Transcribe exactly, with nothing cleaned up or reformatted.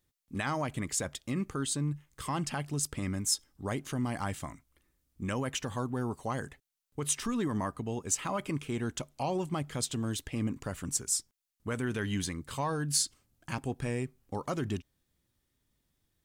Now I can accept in-person, contactless payments right from my iPhone. No extra hardware required. What's truly remarkable is how I can cater to all of my customers' payment preferences, whether they're using cards, Apple Pay, or other digital